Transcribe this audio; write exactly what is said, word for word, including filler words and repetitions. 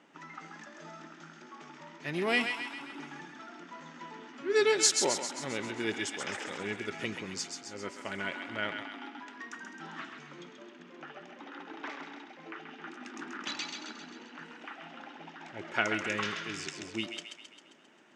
Anyway? Maybe they don't spawn. Oh, maybe they do spawn infinitely. Maybe the pink ones have a finite amount. My parry game is weak.